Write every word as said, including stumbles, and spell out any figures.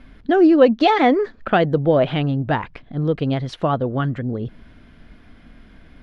"Know you again?" cried the boy, hanging back and looking at his father wonderingly.